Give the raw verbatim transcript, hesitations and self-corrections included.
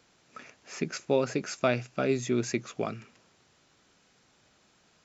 six four six five five zero six one